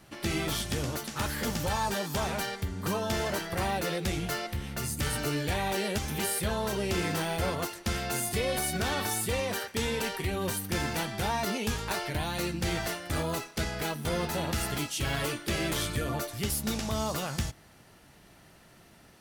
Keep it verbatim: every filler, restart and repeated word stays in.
Ты ждет Ахванова, город правильный. Здесь гуляет веселый народ. Здесь на всех перекрестках до дальней окраины кто-то кого-то встречает и ждет. Есть немало